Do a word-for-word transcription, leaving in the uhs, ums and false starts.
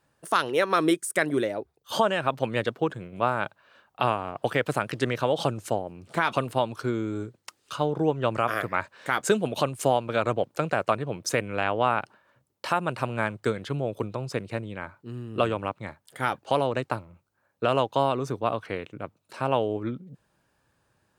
ฝั่งเนี้ยมา mix กันอยู่แล้วข้อเนี้ยครับผมอยากจะพูดถึงว่าอ่าโอเคภาษาอังกฤษจะมีคำว่า conform conform คือเข้าร่วมยอมรับถูกมั้ยซึ่งผม conform ไปกับระบบตั้งแต่ตอนที่ผมเซ็นแล้วว่าถ้ามันทำงานเกินชั่วโมงคุณต้องเซ็นแค่นี้นะเรายอมรับไงเพราะเราได้ตังค์แล้วเราก็รู้สึกว่าโอเคแบบถ้าเรา